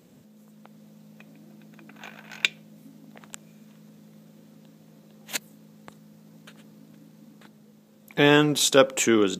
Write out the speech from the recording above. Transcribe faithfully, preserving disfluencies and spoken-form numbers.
And step two is